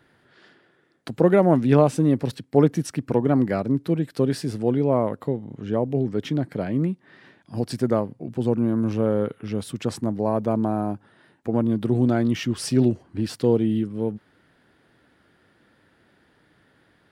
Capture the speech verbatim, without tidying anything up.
To programové vyhlásenie je proste politický program garnitúry, ktorý si zvolila ako žiaľ Bohu väčšina krajiny. Hoci teda upozorňujem, že, že súčasná vláda má pomerne druhú najnižšiu silu v histórii. V...